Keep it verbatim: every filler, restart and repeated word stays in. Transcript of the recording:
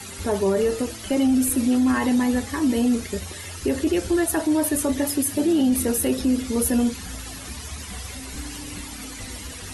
agora e eu tô querendo seguir uma área mais acadêmica. E eu queria conversar com você sobre a sua experiência. Eu sei que você não